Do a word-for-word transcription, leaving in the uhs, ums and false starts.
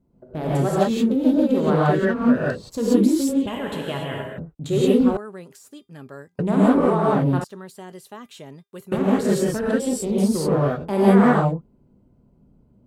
Beds let you individualize your purpose, so you sleep better together. J D Power ranks Sleep Number number one in customer satisfaction with mattresses purchased in store. And now,